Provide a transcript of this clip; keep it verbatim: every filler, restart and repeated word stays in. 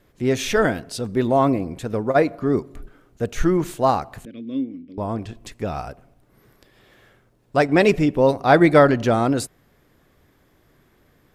the assurance of belonging to the right group, the true flock that alone belonged to God. Like many people, I regarded John as